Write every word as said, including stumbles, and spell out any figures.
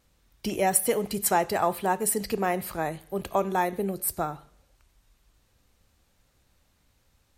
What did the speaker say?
Die erste und die zweite Auflage sind gemeinfrei und online benutzbar.